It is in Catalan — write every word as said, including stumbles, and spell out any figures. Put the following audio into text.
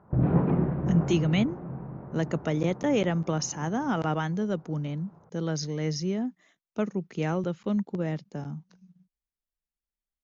Antigament, la capelleta era emplaçada a la banda de ponent de l'església parroquial de Fontcoberta.